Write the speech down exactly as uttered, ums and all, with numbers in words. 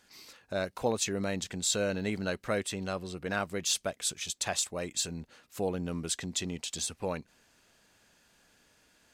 Uh, quality remains a concern, and even though protein levels have been average, specs such as test weights and falling numbers continue to disappoint.